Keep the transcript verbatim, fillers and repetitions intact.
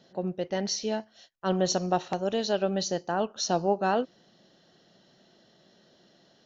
competència amb les embafadores aromes de talc, sabó gal.